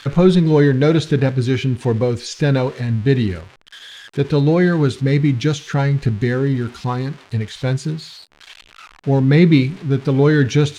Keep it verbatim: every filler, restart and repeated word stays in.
The opposing lawyer noticed the deposition for both steno and video. That the lawyer was maybe just trying to bury your client in expenses? Or maybe that the lawyer just